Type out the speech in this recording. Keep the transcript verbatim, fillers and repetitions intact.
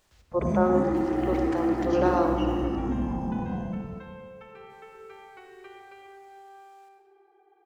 por, tan, por tanto lado.